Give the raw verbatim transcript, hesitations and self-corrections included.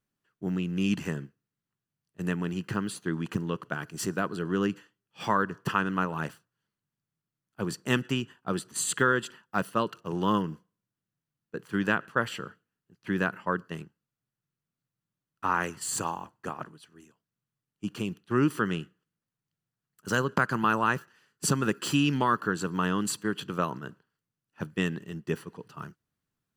when we need him. And then when he comes through, we can look back and say, that was a really hard time in my life. I was empty. I was discouraged. I felt alone. But through that pressure, and through that hard thing, I saw God was real. He came through for me. As I look back on my life, some of the key markers of my own spiritual development have been in difficult times.